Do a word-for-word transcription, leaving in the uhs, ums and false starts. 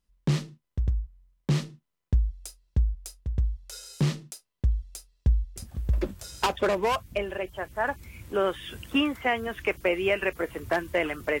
Aprobó el rechazar los quince años que pedía el representante de la empresa.